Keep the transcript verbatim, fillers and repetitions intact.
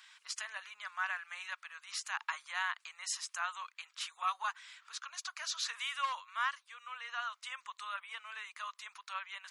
Está en la línea Mara Almeida, periodista allá en ese estado, en Chihuahua. Pues con esto que ha sucedido, Mar, yo no le he dado tiempo todavía, no le he dedicado tiempo todavía en